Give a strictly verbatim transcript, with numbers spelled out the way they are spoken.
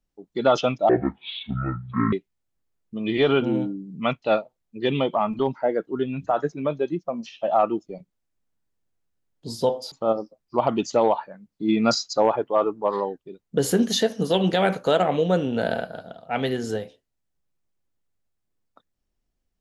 وكده عشان تقعد من غير مم. ال- ما انت من غير ما يبقى عندهم حاجه تقول ان انت عديت الماده دي، فمش هيقعدوك يعني. بالظبط. فالواحد بيتسوح يعني، في ناس اتسوحت وقعدت بره وكده. بس انت شايف نظام جامعة القاهرة عموما آه، عامل ازاي؟